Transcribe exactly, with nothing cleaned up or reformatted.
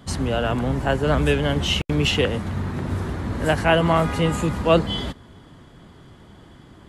میارم منتظرم ببینم چی میشه. بالاخره ما هم تو این فوتبال